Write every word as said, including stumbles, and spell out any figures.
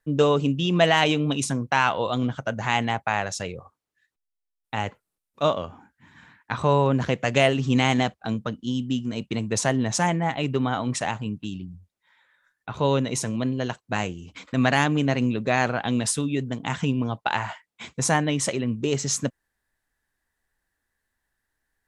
do hindi malayong may isang tao ang nakatadhana para sa'yo. At oo, ako nakitagal hinanap ang pag-ibig na ipinagdasal na sana ay dumaong sa aking piling. Ako na isang manlalakbay na marami na ring lugar ang nasuyod ng aking mga paa na sana'y sa ilang beses na